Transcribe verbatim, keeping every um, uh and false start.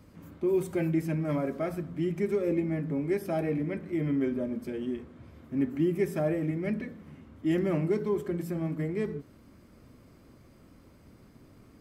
तो उस कंडीशन में हमारे पास बी के जो एलिमेंट होंगे सारे एलिमेंट ए में मिल जाने चाहिए, यानी बी के सारे एलिमेंट ए में होंगे तो उस कंडीशन में हम कहेंगे